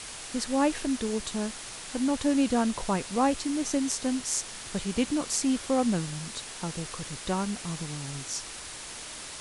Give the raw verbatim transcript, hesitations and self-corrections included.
His wife and daughter had not only done quite right in this instance, but he did not see for a moment how they could have done otherwise.